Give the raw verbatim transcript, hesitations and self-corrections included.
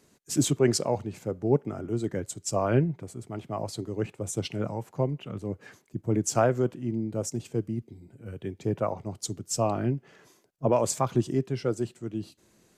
Es ist übrigens auch nicht verboten, ein Lösegeld zu zahlen. Das ist manchmal auch so ein Gerücht, was da schnell aufkommt. Also die Polizei wird Ihnen das nicht verbieten, den Täter auch noch zu bezahlen. Aber aus fachlich-ethischer Sicht würde ich